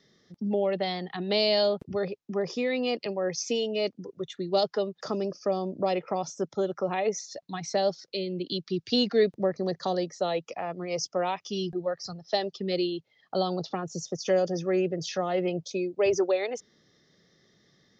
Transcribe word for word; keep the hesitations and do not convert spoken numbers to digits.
more than a male. We're we're hearing it and we're seeing it, which we welcome, coming from right across the political house. Myself in the E P P group, working with colleagues like uh, Maria Sporacchi, who works on the Femme Committee, along with Frances Fitzgerald, has really been striving to raise awareness.